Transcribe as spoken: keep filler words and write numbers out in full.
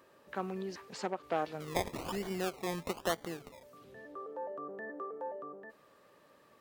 коммунизм сабақтарын негізін оқуын тоқтату.